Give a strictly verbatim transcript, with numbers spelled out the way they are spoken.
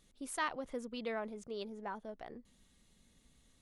He sat with his weeder on his knee and his mouth open.